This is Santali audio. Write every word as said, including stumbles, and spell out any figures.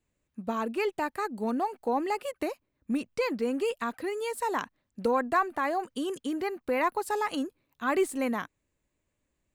ᱵᱟᱨᱜᱮᱞ ᱴᱟᱠᱟ ᱜᱚᱱᱚᱝ ᱠᱚᱢ ᱞᱟᱹᱜᱤᱫ ᱛᱮ ᱢᱤᱫᱴᱟᱝ ᱨᱮᱸᱜᱮᱡ ᱟᱹᱠᱷᱨᱤᱧᱤᱭᱟᱹ ᱥᱟᱞᱟᱜ ᱫᱚᱨᱫᱟᱢ ᱛᱟᱭᱚᱢ ᱤᱧ ᱤᱧᱨᱮᱱ ᱯᱮᱲᱟ ᱠᱚ ᱥᱟᱞᱟᱜ ᱤᱧ ᱟᱹᱲᱤᱥ ᱞᱮᱱᱟ ᱾